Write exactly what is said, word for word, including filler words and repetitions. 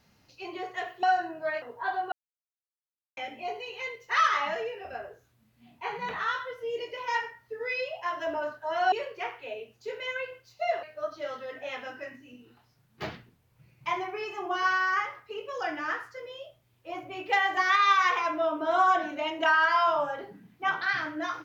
in just a few great of a in the entire universe. And then I proceeded to have three of the most few decades to marry two children ever conceived. And the reason why people are nice to me is because I have more money than God. Now, I'm not